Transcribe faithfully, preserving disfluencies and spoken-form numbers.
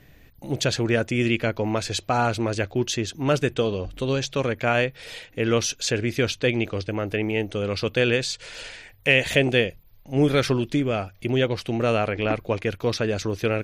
mucha seguridad hídrica, con más spas, más jacuzzis, más de todo. Todo esto recae en los servicios técnicos de mantenimiento de los hoteles. Eh, gente muy resolutiva y muy acostumbrada a arreglar cualquier cosa y a solucionar